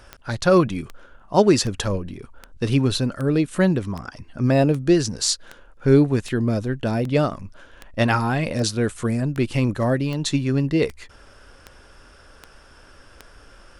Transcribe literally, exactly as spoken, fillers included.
I told you, always have told you, that he was an early friend of mine, a man of business, who, with your mother, died young, and I, as their friend, became guardian to you and Dick.